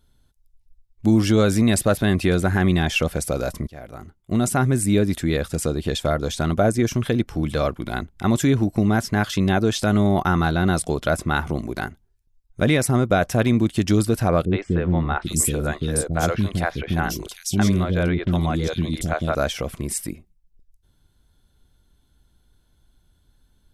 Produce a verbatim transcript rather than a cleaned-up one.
بورژوازی نسبت به امتیاز همین اشراف حسادت می‌کردن. اونا سهم زیادی توی اقتصاد کشور داشتن و بعضیاشون خیلی پولدار بودن، اما توی حکومت نقشی نداشتن و عملاً از قدرت محروم بودن. ولی از همه بدتر این بود که جزو طبقه سوم محسوب می‌شدن که براشون کسر شأن بود. همین ماجرای تو مالیات می‌گیری پس از اشراف نیستی.